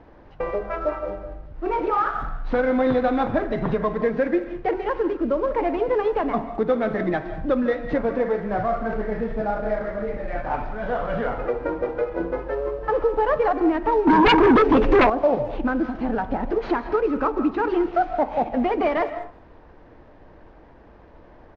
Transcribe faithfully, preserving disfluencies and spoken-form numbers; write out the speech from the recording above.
Bună ziua! Să rămâine, doamna Ferdi, cu ce vă putem servi? Terminați un pic cu domnul care a venit înaintea mea. Oh, cu domnul am terminat. Domnule, ce vă trebuie dumneavoastră să găsește la a treia rămânie de dreapta? Bună ziua, bună ziua! Am cumpărat de la dumneata un teatru defectuos oh. și m-am dus aseară la teatru și actorii jucau cu picioarele în sus. Vede, răs...